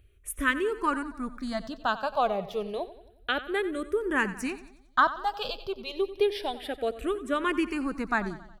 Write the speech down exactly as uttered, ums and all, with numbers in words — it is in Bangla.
স্থানীয়করণ প্রক্রিয়াটি পাকা করার জন্য আপনার নতুন রাজ্যে আপনাকে একটি বিলুপ্তির শংসাপত্র জমা দিতে হতে পারে।